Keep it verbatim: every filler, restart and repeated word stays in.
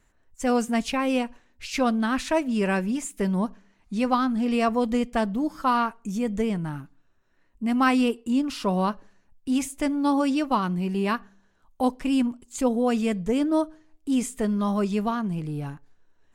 Це означає, що наша віра в істину Євангелія води та духа єдина. Немає іншого істинного Євангелія, окрім цього єдино істинного Євангелія.